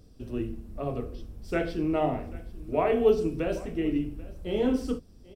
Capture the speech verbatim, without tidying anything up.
Others. Section nine. White was investigating and supporting